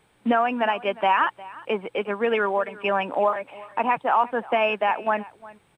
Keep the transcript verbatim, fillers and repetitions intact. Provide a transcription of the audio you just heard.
knowing that I did that is, is a really rewarding feeling. Or I'd have to also say that when